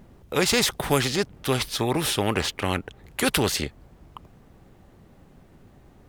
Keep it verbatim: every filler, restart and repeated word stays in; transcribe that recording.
أسۍ ٲسۍ خۄش زِ تۄہہِ ژوروٕ سون ریسٹورنٹ کیُتھ اوس یہِ